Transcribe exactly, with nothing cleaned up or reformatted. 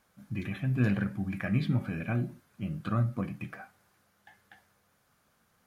Dirigente del republicanismo federal, entró en política.